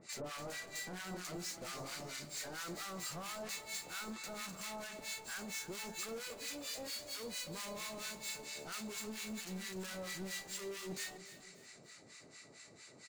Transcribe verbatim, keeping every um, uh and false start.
So I'm a star, I'm a heart, I'm a heart, I'm so big and so small, I'm really loving you.